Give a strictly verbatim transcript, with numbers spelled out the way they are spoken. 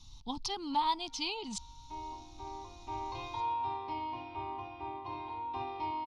What a man it is!